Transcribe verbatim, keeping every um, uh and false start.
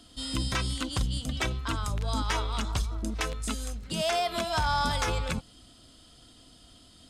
I walk together all in